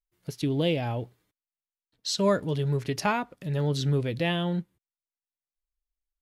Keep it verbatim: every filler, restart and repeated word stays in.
Let's do layout. Sort, we'll do move to top, and then we'll just move it down.